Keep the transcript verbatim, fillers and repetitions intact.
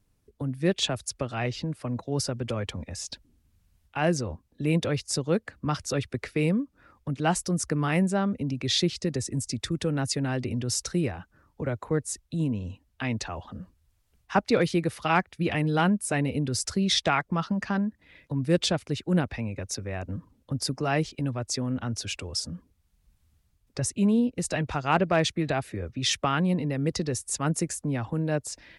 und Wirtschaftsbereichen von großer Bedeutung ist. Also, lehnt euch zurück, macht's euch bequem und lasst uns gemeinsam in die Geschichte des Instituto Nacional de Industria oder kurz I N I eintauchen. Habt ihr euch je gefragt, wie ein Land seine Industrie stark machen kann, um wirtschaftlich unabhängiger zu werden und zugleich Innovationen anzustoßen? Das I N I ist ein Paradebeispiel dafür, wie Spanien in der Mitte des zwanzigsten Jahrhunderts